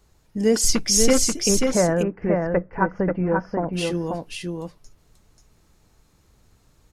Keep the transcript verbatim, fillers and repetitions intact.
Le succès, le succès est tel que le spectacle dure cent jours.